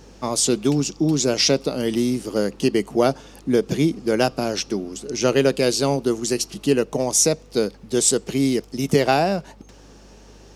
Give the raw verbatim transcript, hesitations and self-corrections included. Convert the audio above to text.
en ce douze août, j'achète un livre québécois, le prix de la page douze. J'aurai l'occasion de vous expliquer le concept de ce prix littéraire.